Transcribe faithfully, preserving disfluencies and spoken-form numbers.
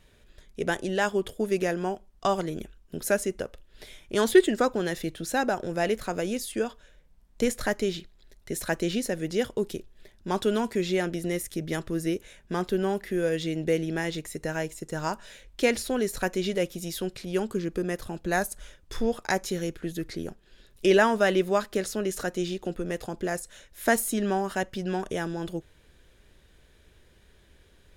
et ben il la retrouve également hors ligne. Donc ça, c'est top. Et ensuite, une fois qu'on a fait tout ça, ben, on va aller travailler sur tes stratégies. Tes stratégies, ça veut dire, ok, maintenant que j'ai un business qui est bien posé, maintenant que euh, j'ai une belle image, et cetera, et cetera, quelles sont les stratégies d'acquisition clients que je peux mettre en place pour attirer plus de clients? Et là, on va aller voir quelles sont les stratégies qu'on peut mettre en place facilement, rapidement et à moindre coût.